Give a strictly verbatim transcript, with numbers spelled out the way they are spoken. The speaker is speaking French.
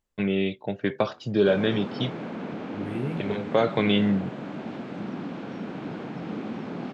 qu'on est, qu'on fait partie de la même équipe et Oui. non pas qu'on est une